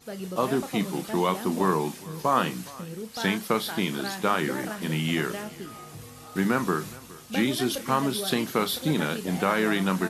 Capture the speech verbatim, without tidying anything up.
Other people throughout the world find Saint Faustina's diary in a year. Remember, Jesus promised Saint Faustina in diary number